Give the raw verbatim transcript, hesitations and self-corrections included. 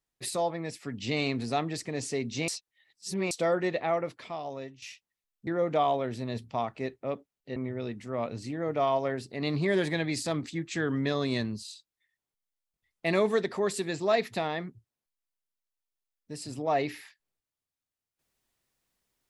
solving this for James is I'm just going to say James started out of college, zero dollars in his pocket. Oh, and you really draw zero dollars. And in here, there's going to be some future millions. And over the course of his lifetime, this is life.